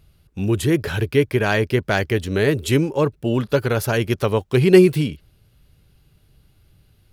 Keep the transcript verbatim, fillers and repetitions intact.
مجھے گھر کے کرایے کے پیکیج میں جم اور پول تک رسائی کی توقع ہی نہیں تھی!